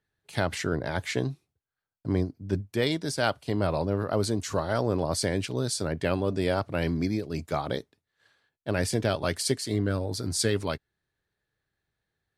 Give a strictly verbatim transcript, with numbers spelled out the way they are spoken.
capture an action. I mean, the day this app came out, I'll never, I was in trial in Los Angeles and I downloaded the app and I immediately got it. And I sent out like six emails and saved like